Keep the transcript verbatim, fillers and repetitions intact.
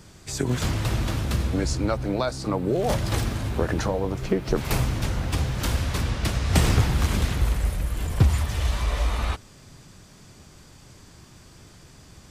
Suicide. This is nothing less than a war for control of the future.